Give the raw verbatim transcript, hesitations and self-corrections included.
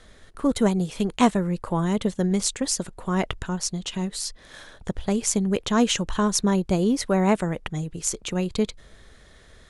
equal to anything ever required of the mistress of a quiet parsonage house, the place in which I shall pass my days, wherever it may be situated.